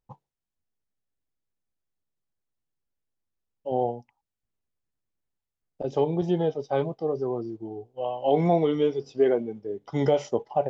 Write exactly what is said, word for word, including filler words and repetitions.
어, 나 정부짐에서 잘못 떨어져가지고, 와, 엉엉 울면서 집에 갔는데, 금 갔어, 팔에.